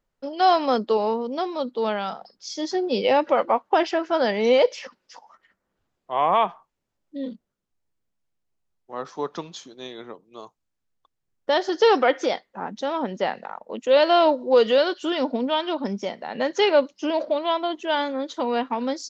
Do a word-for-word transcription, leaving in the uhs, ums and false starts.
那么多那么多人，其实你这个本儿吧，换身份的人也挺多。啊，嗯，我还说争取那个什么呢？但是这个本儿简单，真的很简单。我觉得，我觉得竹影红妆就很简单，但这个竹影红妆都居然能成为豪门